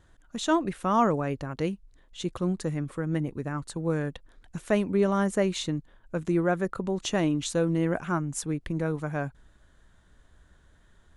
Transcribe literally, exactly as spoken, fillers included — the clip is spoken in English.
"I shan't be far away, Daddy." She clung to him for a minute without a word, a faint realisation of the irrevocable change so near at hand sweeping over her.